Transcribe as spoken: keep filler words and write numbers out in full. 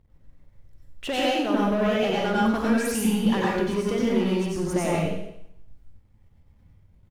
Track নম্বৰে এলবামখনৰ C D আৰু digital release বুজায়।